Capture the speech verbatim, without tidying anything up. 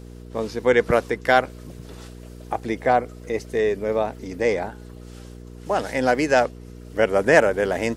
donde se puede practicar, aplicar esta nueva idea, bueno, en la vida verdadera de la gente.